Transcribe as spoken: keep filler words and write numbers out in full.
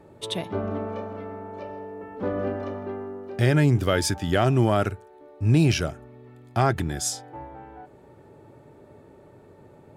Še. enaindvajseti januar, Neža, Agnes.